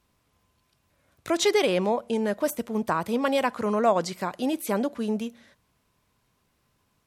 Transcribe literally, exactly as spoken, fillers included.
Procederemo in queste puntate in maniera cronologica, iniziando quindi